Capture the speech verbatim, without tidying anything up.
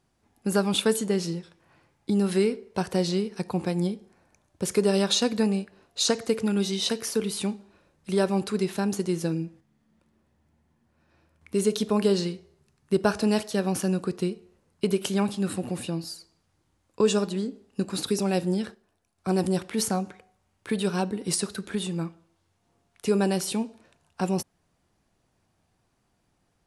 Nous avons choisi d'agir, innover, partager, accompagner, parce que derrière chaque donnée, chaque technologie, chaque solution, il y a avant tout des femmes et des hommes. Des équipes engagées, des partenaires qui avancent à nos côtés et des clients qui nous font confiance. Aujourd'hui, nous construisons l'avenir, un avenir plus simple, plus durable et surtout plus humain. Théoma Nation avance.